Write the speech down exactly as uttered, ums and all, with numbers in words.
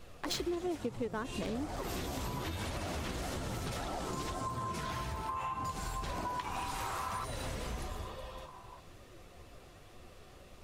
I should never give you that name.